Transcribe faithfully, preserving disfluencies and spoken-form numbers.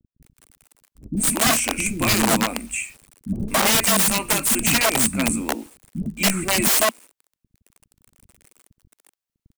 Слышишь, Павел Иванович, мне один солдат с Уча рассказывал, их не